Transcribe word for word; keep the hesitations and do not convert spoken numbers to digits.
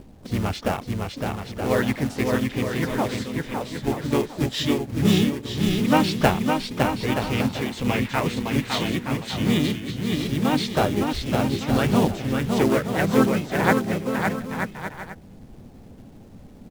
Or you can say, or you can say your house, your house. Uchi ni imashita. They came to, to my house, my house. Uchi ni imashita. To my home. So wherever we act, act, act, act,